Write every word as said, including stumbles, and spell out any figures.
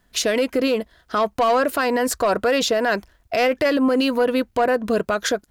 क्षणिक रीण हांव पॉवर फायनान्स कॉर्पोरेशन त एअरटेल मनी वरवीं परत भरपाक शकता?